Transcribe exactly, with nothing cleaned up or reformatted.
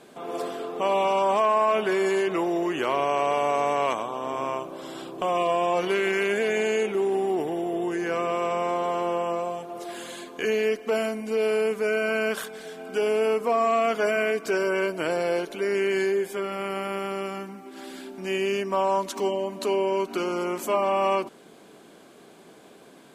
Alleluia, Alleluia. Ik ben de weg, de waarheid en het leven. Niemand komt tot de Vader